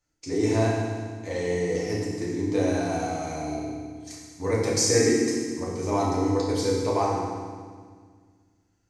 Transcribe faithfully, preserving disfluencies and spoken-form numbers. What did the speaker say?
تلاقيها آه، حته ان انت مرتب ثابت. مرتب طبعا، ده مرتب ثابت طبعا.